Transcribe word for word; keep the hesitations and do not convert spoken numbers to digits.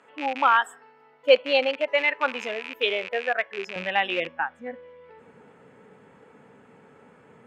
Pumas, que tienen que tener condiciones diferentes de reclusión de la libertad, ¿cierto?